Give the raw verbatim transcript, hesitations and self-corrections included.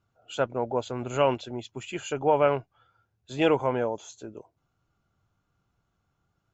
szepnął głosem drżącym i spuściwszy głowę, znieruchomiał od wstydu.